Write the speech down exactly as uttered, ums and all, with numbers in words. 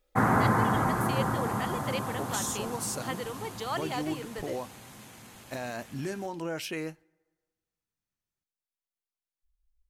நண்பர்களுடன் சேர்ந்து ஒரு நல்ல திரைப்படம் பார்த்தேன். அது ரொம்ப ஜாலியாக இருந்தது. Le Monde Rusher